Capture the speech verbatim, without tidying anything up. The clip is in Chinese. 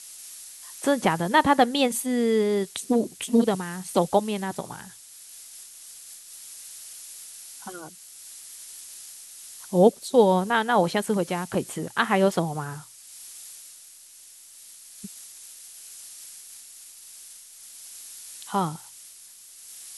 真的假的？那它的面是粗粗的吗？手工面那种吗？嗯，哦，不错哦，那那我下次回家可以吃啊。还有什么吗？哈，